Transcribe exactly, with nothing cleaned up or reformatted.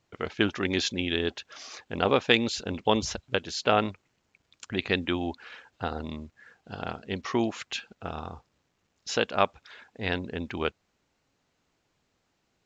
where filtering is needed and other things. And once that is done, we can do an uh, improved uh, setup and, and do a